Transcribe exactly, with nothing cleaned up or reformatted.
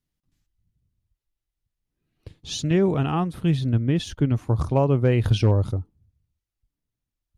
Sneeuw en aanvriezende mist kunnen voor gladde wegen zorgen.